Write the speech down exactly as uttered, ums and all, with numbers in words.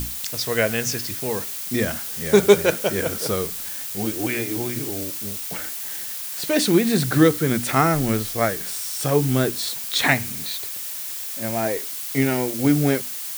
That's why I got an N sixty-four. Yeah, yeah, yeah. yeah. So we, we we we especially we just grew up in a time where it's like so much changed, and like you know we went